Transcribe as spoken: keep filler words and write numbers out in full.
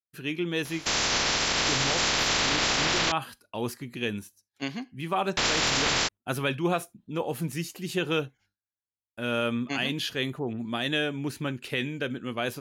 regelmäßig gemobbt, angemacht, ausgegrenzt. Mhm. Wie war das bei dir? Also, weil du hast eine offensichtlichere ähm, mhm. Einschränkung. Meine muss man kennen, damit man weiß,